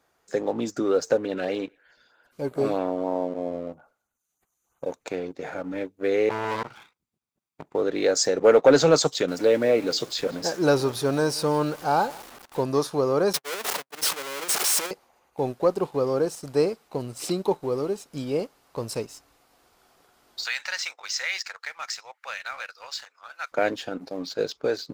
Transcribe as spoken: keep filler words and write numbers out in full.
Tengo mis dudas también ahí. Ok. Ah, ok, déjame ver. ¿Qué podría ser? Bueno, ¿cuáles son las opciones? Léeme ahí las Eh, opciones. Las opciones son A, con dos jugadores, C, con cuatro jugadores, D, con cinco jugadores y E, con seis. Estoy entre cinco y seis, creo que máximo pueden haber doce, ¿no? En la cancha, entonces, pues